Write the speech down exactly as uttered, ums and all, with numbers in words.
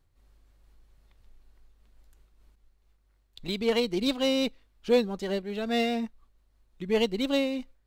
Libéré, délivré. Je ne mentirai plus jamais. Libéré, délivré.